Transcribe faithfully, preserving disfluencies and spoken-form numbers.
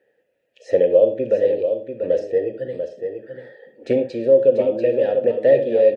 Synagogue भी बने, भी बने, मस्जिदें भी बने, मस्जिदें भी बने। जिन चीज़ों के मामले में आपने तय किया है